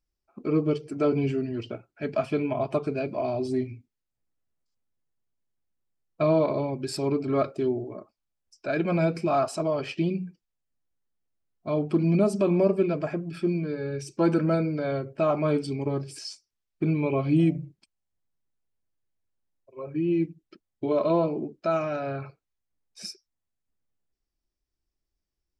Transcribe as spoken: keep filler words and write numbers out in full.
روبرت داوني جونيور ده هيبقى فيلم، اعتقد هيبقى عظيم. اه اه بيصوروه دلوقتي وتقريبا هيطلع سبعة وعشرين. او بالمناسبة المارفل، انا بحب فيلم آه، سبايدر مان آه، بتاع مايلز موراليس. فيلم رهيب. رهيب. واه وبتاع